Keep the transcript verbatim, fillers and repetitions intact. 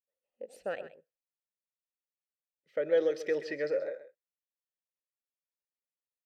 It's fine. Fenway looks guilty and goes,